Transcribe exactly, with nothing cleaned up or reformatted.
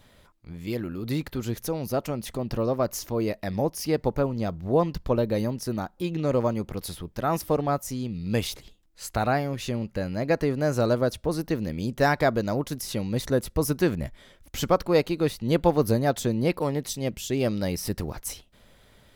Wielu ludzi, którzy chcą zacząć kontrolować swoje emocje, popełnia błąd polegający na ignorowaniu procesu transformacji myśli. Starają się te negatywne zalewać pozytywnymi, tak aby nauczyć się myśleć pozytywnie w przypadku jakiegoś niepowodzenia czy niekoniecznie przyjemnej sytuacji.